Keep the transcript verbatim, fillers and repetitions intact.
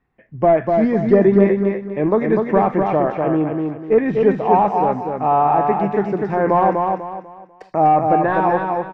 But, but he is getting it, and look at his profit chart. I mean, I mean, it is just awesome. Uh, I think he took some time off, uh, but now